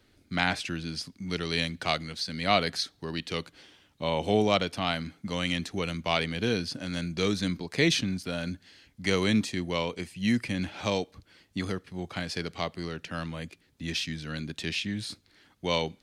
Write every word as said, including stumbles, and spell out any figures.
master's is literally in cognitive semiotics, where we took a whole lot of time going into what embodiment is. And then those implications then go into, well, if you can help, you'll hear people kind of say the popular term, like the issues are in the tissues. Well,